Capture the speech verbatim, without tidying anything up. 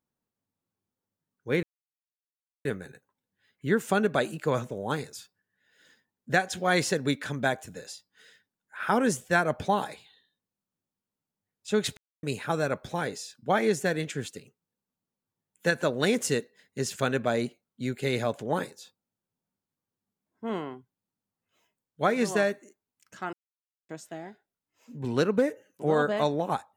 Wait a minute. You're funded by EcoHealth Alliance. That's why I said we come back to this. How does that apply? So explain to me how that applies. Why is that interesting? That the Lancet is funded by U K Health Alliance. Hmm. Why is that? Contrast there. A little bit or a, a lot?